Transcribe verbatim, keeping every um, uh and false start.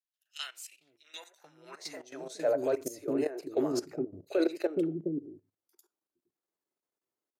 Anzi, un uomo comune si aggiunse alla coalizione anticomunista, quello di Cantù.